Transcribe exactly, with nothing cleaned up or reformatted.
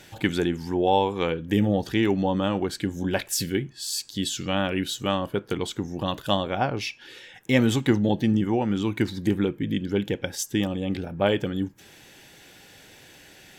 que vous allez vouloir euh, démontrer au moment où est-ce que vous l'activez, ce qui est souvent, arrive souvent en fait lorsque vous rentrez en rage. Et à mesure que vous montez de niveau, à mesure que vous développez des nouvelles capacités en lien avec la bête, à mesure